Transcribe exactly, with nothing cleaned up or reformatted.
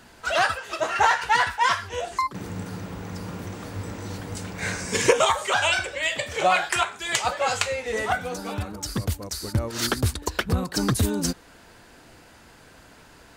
I can't do it! I can't see it! You got Welcome to the